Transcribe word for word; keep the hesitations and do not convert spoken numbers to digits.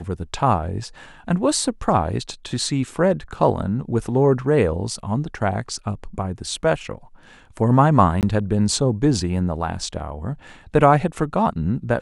over the ties, and was surprised to see Fred Cullen with Lord Railes on the tracks up by the special, for my mind had been so busy in the last hour that I had forgotten that